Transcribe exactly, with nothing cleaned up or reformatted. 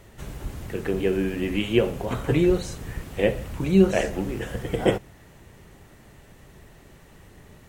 Quelqu'un qui avait eu des visions, quoi. Pulidos? Eh? Pulidos? Eh, pulidos. Ah.